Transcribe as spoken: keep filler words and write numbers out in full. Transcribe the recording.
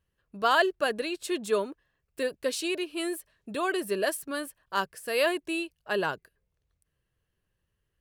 بال پدری چھُ جۆم تہٕ کٔشیٖر ہٕنٛز ڈوڈٕ ضِلعس مَنٛز اَکھ سَیٲحتی عَلاقہٕ۔